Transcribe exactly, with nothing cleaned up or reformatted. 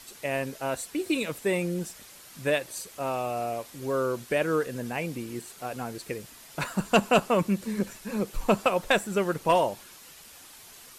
And uh, speaking of things that uh, were better in the nineties, uh, no, I'm just kidding. um, I'll pass this over to Paul.